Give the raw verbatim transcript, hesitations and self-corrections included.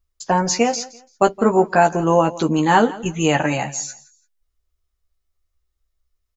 substàncies pot provocar dolor abdominal i diarrees.